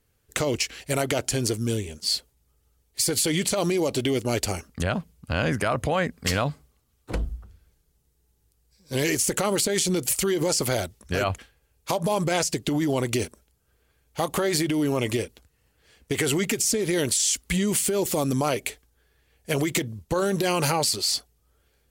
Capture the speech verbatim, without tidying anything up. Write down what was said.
coach, and I've got tens of millions. He said, so you tell me what to do with my time. Yeah, yeah he's got a point, you know. And it's the conversation that the three of us have had. Yeah. Like, how bombastic do we want to get? How crazy do we want to get? Because we could sit here and spew filth on the mic, and we could burn down houses.